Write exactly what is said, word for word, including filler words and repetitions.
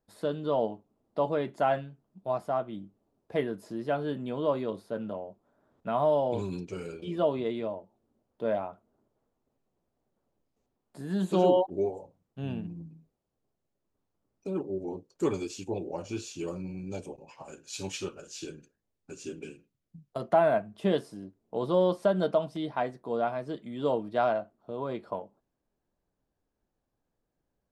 生肉都会沾 wasabi 配着吃，像是牛肉也有生的哦，然后嗯，对。鸡肉也有，对啊，只是但是说，我嗯，嗯，但是我个人的习惯，我还是喜欢那种海西红柿海鲜的海鲜类。呃，当然确实，我说生的东西还果然还是鱼肉比较合胃口。